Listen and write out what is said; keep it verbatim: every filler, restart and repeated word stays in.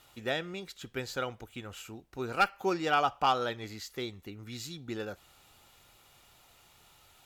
Demings ci penserà un pochino su, poi raccoglierà la palla inesistente, invisibile da